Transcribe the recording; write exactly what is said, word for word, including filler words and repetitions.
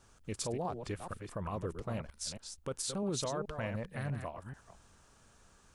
It's a lot different from other planets, but so is our planet Anvar.